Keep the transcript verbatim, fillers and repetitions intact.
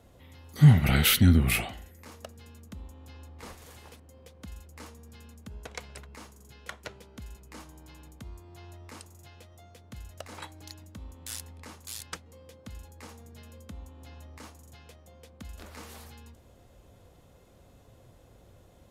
Dobra, już niedużo.